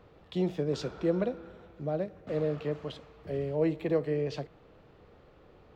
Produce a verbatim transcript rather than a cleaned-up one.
quince de septiembre, ¿vale? En el que pues, eh, hoy creo que se